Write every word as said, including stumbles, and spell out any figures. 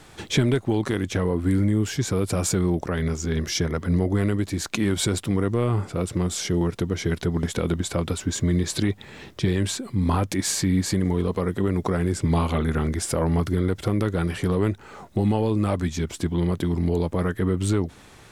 შემდეგ ვოლკერი ჩავა ვილნიუსში, სადაც ასევე უკრაინაზე იმსჯელებენ. მოგვიანებით ის კიევს ესტუმრება, სადაც მას შეუერთება შეერთებული შტატების თავდაცვის მინისტრი ჯეიმს მატისი. ისინი მოილაპარაკებენ უკრაინის მაღალი რანგის წარმომადგენლებთან და განიხილავენ მომავალ ნაბიჯებს დიპლომატიურ მოლაპარაკებებზე.